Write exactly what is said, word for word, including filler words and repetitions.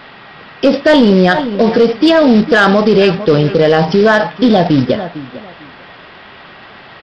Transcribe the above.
Esta línea ofrecía un tramo directo entre la ciudad y la villa.